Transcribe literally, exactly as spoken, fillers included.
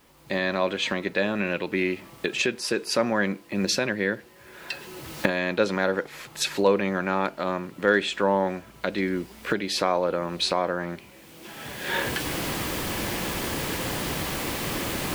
and I'll just shrink it down, and it'll be, it should sit somewhere in, in the center here, and it doesn't matter if it's floating or not. Um, very strong. I do pretty solid um, soldering.